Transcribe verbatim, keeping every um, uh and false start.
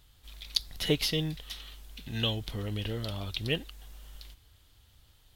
takes in no perimeter argument,